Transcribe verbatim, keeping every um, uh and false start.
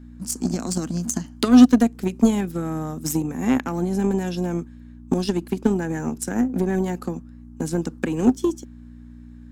ide o zornice. To, že teda kvitne v, v zime, ale neznamená, že nám môže vykvitnúť na Vianoce. Vieme ju nejako, nazvem to, prinútiť?